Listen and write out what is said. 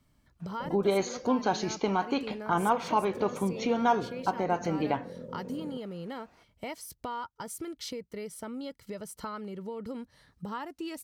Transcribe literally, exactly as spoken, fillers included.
Gure hezkuntza sistematik analfabeto funtzional ateratzen dira. Adhiniyamen F S P A अस्मिन् क्षेत्रे सम्यक् व्यवस्थां निर्वोढुं भारतीय